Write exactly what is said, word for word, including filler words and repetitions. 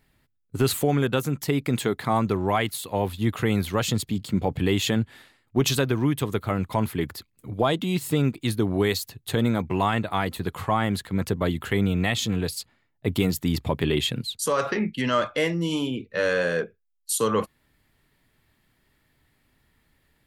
This formula doesn't take into account the rights of Ukraine's Russian-speaking population, which is at the root of the current conflict. Why do you think is the West turning a blind eye to the crimes committed by Ukrainian nationalists against these populations? So I think, you know, any uh, sort of